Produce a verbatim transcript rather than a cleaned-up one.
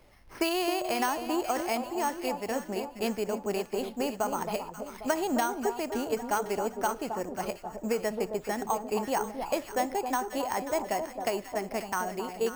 CAA, NRC और NPR के विरोध में इन दिनों पूरे देश में बवाल है। वहीं नागपुर में भी इसका विरोध काफी जोरों पर है। With the citizen of India इस संगठन के अंतर्गत कई संगठनों ने एक